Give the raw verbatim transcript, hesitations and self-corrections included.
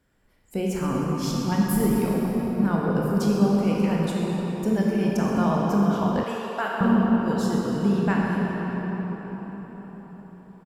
非常喜欢自由。那我的夫妻宫可以看出，真的可以找到这么好的另一半吗？或者是我的另一半